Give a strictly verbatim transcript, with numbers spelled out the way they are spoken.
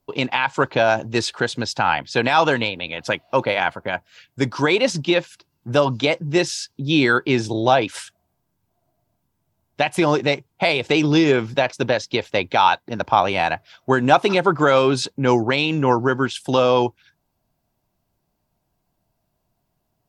in Africa this Christmas time. So now they're naming it. It's like, okay, Africa, the greatest gift they'll get this year is life. That's the only, they, hey, if they live, that's the best gift they got in the Pollyanna, where nothing ever grows, no rain nor rivers flow.